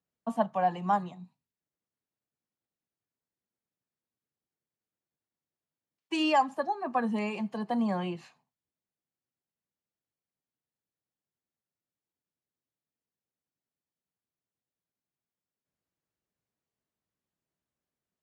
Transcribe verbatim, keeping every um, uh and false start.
pasar por Alemania. Sí, Ámsterdam me parece entretenido ir.